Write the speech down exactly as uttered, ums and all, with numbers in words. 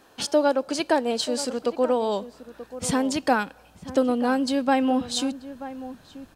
人がろくじかん練習するところをさんじかん、人の何十倍も集